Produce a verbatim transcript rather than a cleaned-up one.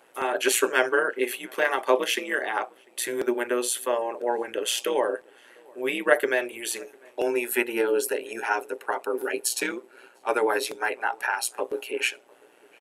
Uh, just remember, if you plan on publishing your app to the Windows Phone or Windows Store, we recommend using only videos that you have the proper rights to, otherwise you might not pass publication.